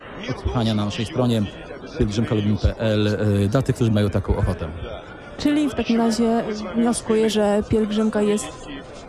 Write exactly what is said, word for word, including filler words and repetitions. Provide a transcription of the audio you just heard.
odsłuchania na naszej stronie pielgrzymka lublin kropka p l dla tych, którzy mają taką ochotę. Czyli w takim razie wnioskuję, że pielgrzymka jest